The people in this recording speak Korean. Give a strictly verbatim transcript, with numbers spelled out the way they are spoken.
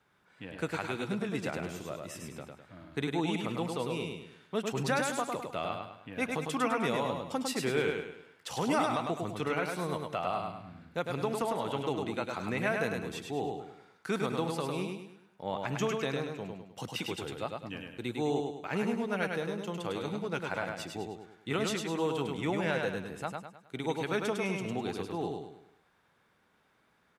예. 그 가격은 흔들리지 않을 수가 있습니다. 어. 그리고 이 변동성이 존재할 수밖에 없다. 예. 권투를 하면 펀치를 전혀 안 맞고 권투를 할 수는 없다. 그러니까 변동성은 어느 정도 우리가 감내해야 되는 것이고 그 변동성이 어, 안 좋을 때는 좀 버티고 저희가 예. 그리고 많이 흥분을 할 때는 좀 저희가 흥분을 가라앉히고 이런 식으로 좀 이용해야 되는 대상 그리고 개별적인 종목에서도